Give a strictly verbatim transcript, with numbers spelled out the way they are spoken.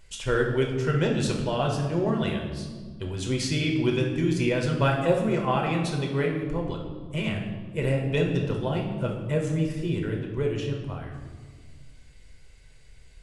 Heard with tremendous applause in New Orleans. It was received with enthusiasm by every audience in the Great Republic, and it had been the delight of every theater in the British Empire.